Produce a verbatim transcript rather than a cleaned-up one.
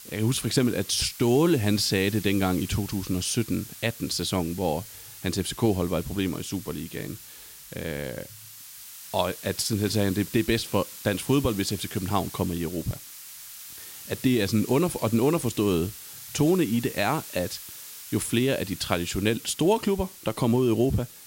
Jeg kan huske for eksempel, at Ståle, han sagde det dengang i to tusind og sytten atten sæson, hvor hans F C K-hold var i problemer i Superligaen. Øh, og at sådan sagde han, det, det er bedst for dansk fodbold, hvis F C København kommer i Europa. At det er sådan under, og den underforståede tone i det er, at jo flere af de traditionelt store klubber, der kommer ud i Europa,